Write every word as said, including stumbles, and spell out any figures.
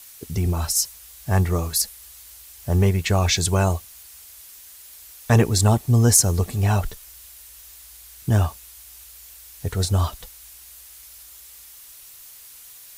Dimas and Rose, and maybe Josh as well. And it was not Melissa looking out. No, it was not.